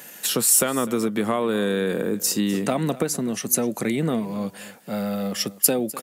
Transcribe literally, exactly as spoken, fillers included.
Що сцена, де забігали ці... Там написано, що це Україна, що це